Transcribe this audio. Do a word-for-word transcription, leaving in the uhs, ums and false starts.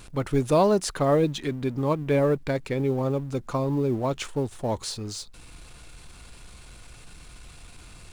But with all its courage it did not dare attack any one of the calmly watchful foxes.